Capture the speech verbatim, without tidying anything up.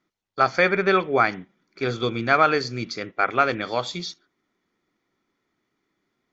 La febre del guany que els dominava a les nits en parlar de negocis